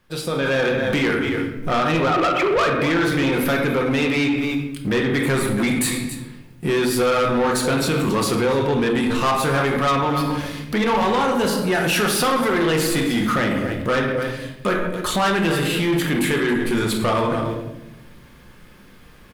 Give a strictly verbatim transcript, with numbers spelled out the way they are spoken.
Just thought I'd add beer. beer. Uh, anyway, I'm not sure why beer is being affected, but maybe maybe because wheat is uh, more expensive, less available. Maybe hops are having problems. But you know, a lot of this, yeah, sure, some of it relates to the Ukraine, right? right? But climate is a huge contributor to this problem.